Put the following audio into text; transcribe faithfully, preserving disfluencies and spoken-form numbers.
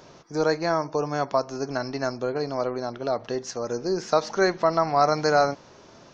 இது வரைக்கும் பொறுமையாக பார்த்ததுக்கு நன்றி நண்பர்கள். இன்னும் வரக்கூடிய நாட்களில் அப்டேட்ஸ் வருது. சப்ஸ்கிரைப் பண்ண மறந்துடாது.